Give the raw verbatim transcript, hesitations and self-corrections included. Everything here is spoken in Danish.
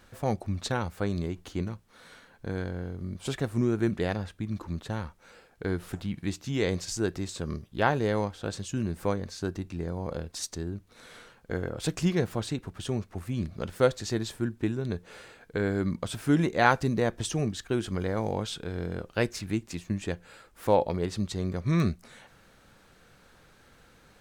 Jeg får en kommentar fra en, jeg ikke kender. Øh, så skal jeg finde ud af, hvem det er, der har spidt en kommentar. Øh, fordi hvis de er interesseret i det, som jeg laver, så er sandsynligheden for, at jeg er interesseret i det, de laver øh, til stede. Øh, og så klikker jeg for at se på personens profil. Og det første, jeg ser, det er selvfølgelig billederne. Øh, og selvfølgelig er den der personbeskrivelse, som jeg laver, også øh, rigtig vigtig, synes jeg, for om jeg ligesom tænker, hmm,